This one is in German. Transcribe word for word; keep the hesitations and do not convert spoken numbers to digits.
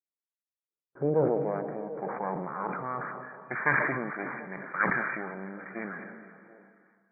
Kinderroboter vor Form Autors beschäftigen sich mit weiterführenden Themen.